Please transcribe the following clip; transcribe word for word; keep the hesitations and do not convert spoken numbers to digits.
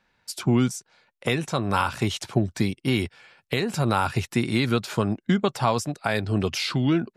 Tools elternnachricht punkt de. elternnachricht punkt de wird von über eintausendeinhundert Schulen